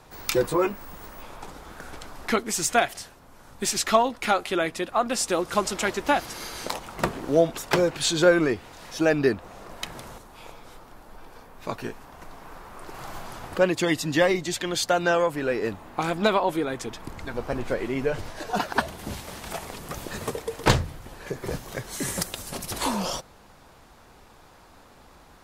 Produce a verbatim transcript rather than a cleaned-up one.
Gentlemen? Cook, this is theft. This is cold, calculated, understilled, concentrated theft. Warmth purposes only. It's lending. Fuck it. Penetrating, Jay, you're just going to stand there ovulating? I have never ovulated. Never penetrated either.